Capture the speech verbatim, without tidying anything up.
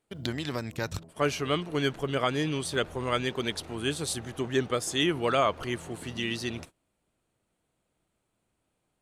deux mille vingt-quatre. Franchement, pour une première année, nous c'est la première année qu'on a exposé, ça s'est plutôt bien passé. Voilà, après il faut fidéliser une